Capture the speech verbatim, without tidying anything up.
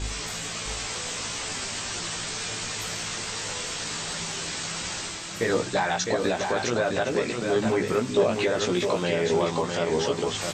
Pero a las cuatro de la tarde no es muy pronto. ¿A qué hora soléis comer o almorzar vosotros?